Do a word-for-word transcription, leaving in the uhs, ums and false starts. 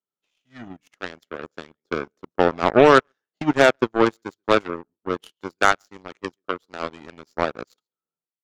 huge transfer, I think, to, to pull him out. Or he would have to voice displeasure, which does not seem like his personality in the slightest.